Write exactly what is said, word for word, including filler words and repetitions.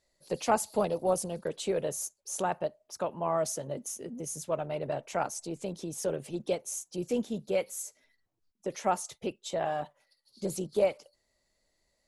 the trust point, it wasn't a gratuitous slap at Scott Morrison. It's, this is what I mean about trust. Do you think he sort of, he gets, do you think he gets the trust picture? Does he get